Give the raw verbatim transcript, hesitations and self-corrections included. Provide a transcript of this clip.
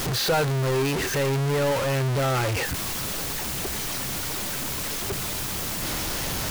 Suddenly, they kneel and die.